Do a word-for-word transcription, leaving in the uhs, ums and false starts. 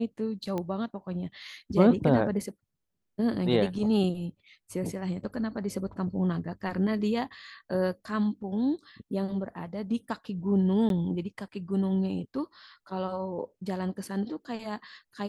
itu jauh banget pokoknya. Jadi kenapa Masa? disebut eh, eh, jadi Iya. gini, silsilahnya itu kenapa disebut Kampung Naga? Karena dia eh, kampung yang berada di kaki gunung. Jadi kaki gunungnya itu kalau jalan ke sana tuh kayak